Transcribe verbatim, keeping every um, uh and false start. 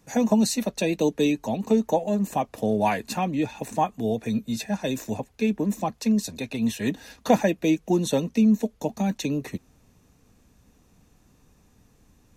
香港嘅司法制度被港區國安法破壞，參與合法和平而且係符合基本法精神嘅競選，卻係被冠上顛覆國家政權。